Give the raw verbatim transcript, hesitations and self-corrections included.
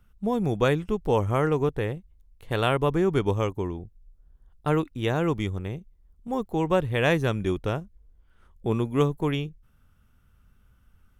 মই মোবাইলটো পঢ়াৰ লগতে খেলাৰ বাবেও ব্যৱহাৰ কৰোঁ আৰু ইয়াৰ অবিহনে মই ক'ৰবাত হেৰাই যাম দেউতা। অনুগ্ৰহ কৰি